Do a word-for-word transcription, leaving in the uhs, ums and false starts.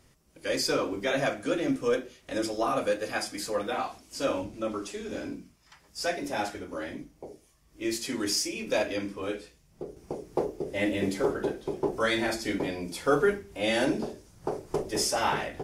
Okay, so we've got to have good input, and there's a lot of it that has to be sorted out. So number two then, second task of the brain, is to receive that input and interpret it. The brain has to interpret and decide.